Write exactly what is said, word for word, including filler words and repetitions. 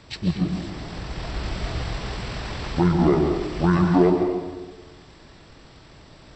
Raindrop, raindrop.